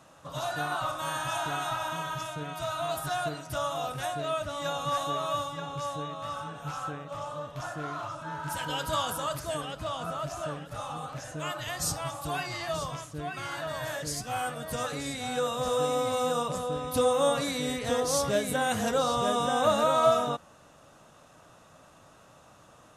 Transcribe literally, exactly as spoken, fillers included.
صدا تو آزاد کن من عشقم تویی من عشقم تویی تویی عشق زهرا